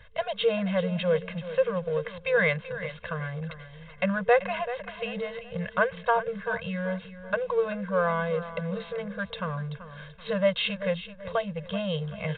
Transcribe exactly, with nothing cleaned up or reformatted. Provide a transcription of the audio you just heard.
Emma Jane had enjoyed considerable experience of this kind, and Rebecca had succeeded in unstopping her ears, ungluing her eyes, and loosening her tongue, so that she could play the game, as